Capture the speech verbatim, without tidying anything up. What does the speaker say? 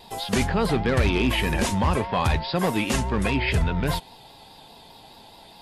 Because a variation has modified some of the information the mis-